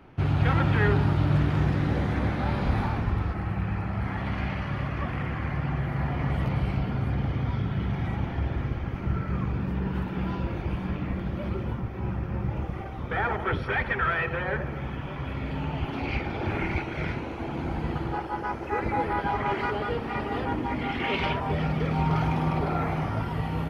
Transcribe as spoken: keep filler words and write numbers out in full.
Coming through. Battle for second right there.